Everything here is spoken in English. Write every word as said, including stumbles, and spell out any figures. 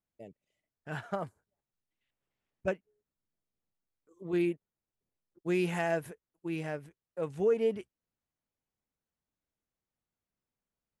And, um but we we have we have avoided